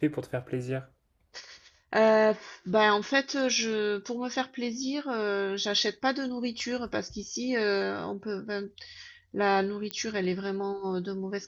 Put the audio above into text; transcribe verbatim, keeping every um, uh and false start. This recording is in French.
fais pour te faire plaisir? Euh, ben en fait, je pour me faire plaisir, euh, j'achète pas de nourriture parce qu'ici, euh, on peut, ben, la nourriture, elle est vraiment euh, de mauvaise